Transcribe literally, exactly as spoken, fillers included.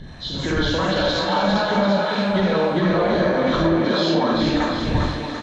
Some curious friends, I said, you know, you know, include this one.